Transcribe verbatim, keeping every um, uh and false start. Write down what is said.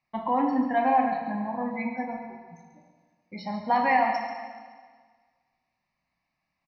Aquerò encentrava la resplendor rogenca del crepuscle, que eixamplava els